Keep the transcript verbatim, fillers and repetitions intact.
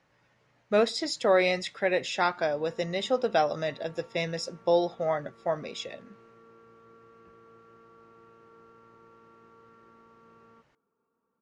Most historians credit Shaka with initial development of the famous Bull Horn Formation.